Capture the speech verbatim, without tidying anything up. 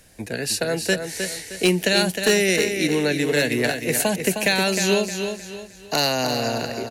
Interessante. Interessante. Entrate in una libreria e fate caso a